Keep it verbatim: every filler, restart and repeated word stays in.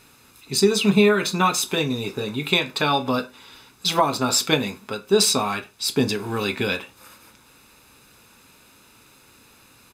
You see this one here? It's not spinning anything. You can't tell, but this rod's not spinning. But this side spins it really good.